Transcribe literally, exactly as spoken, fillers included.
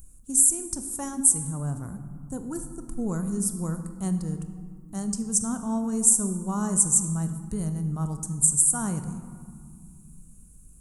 He seemed to fancy, however, that with the poor his work ended, and he was not always so wise as he might have been in Muddleton society.